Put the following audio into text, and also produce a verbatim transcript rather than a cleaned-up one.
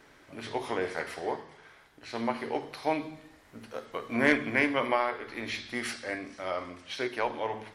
Daar is ook gelegenheid voor. Dus dan mag je ook gewoon, neem, neem maar het initiatief en um, steek je hand maar op